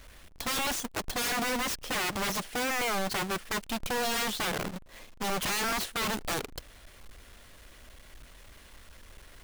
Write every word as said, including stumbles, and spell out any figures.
Thomas, at the time he was killed, was a few years over fifty-two years old, and John was forty-eight.